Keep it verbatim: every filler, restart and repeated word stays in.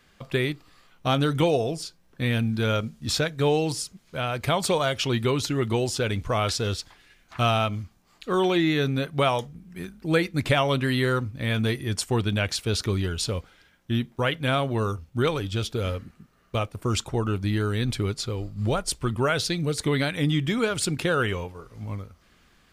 update on their goals. And uh, you set goals. Uh, council actually goes through a goal-setting process um, early in the, well, late in the calendar year, and they, it's for the next fiscal year. So you, right now we're really just uh, about the first quarter of the year into it. So what's progressing? What's going on? And you do have some carryover. I want to